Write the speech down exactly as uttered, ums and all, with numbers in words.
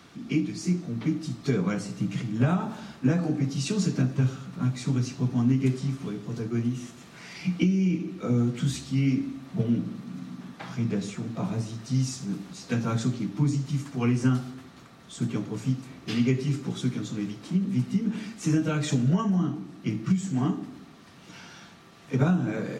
et de ses compétiteurs. Voilà, c'est écrit là. La compétition, cette interaction réciproquement négative pour les protagonistes. Et euh, tout ce qui est, bon, prédation, parasitisme, cette interaction qui est positive pour les uns, ceux qui en profitent, et négative pour ceux qui en sont les victimes, victimes ces interactions moins moins et plus moins, eh ben, euh,